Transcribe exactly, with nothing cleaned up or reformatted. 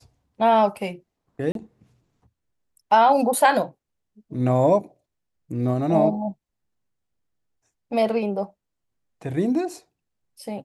Ah, ok. ¿Ok? Ah, un gusano. No, no, no, no. Oh, me rindo. ¿Te rindes? Sí.